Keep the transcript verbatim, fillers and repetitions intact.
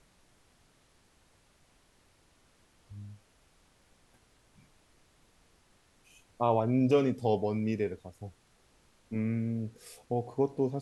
아, 완전히 더 먼 미래를 가서. 음, 어, 그것도